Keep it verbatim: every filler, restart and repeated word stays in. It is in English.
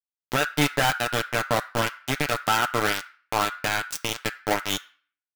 Let's use that as a jump off point. You can elaborate on that statement for me.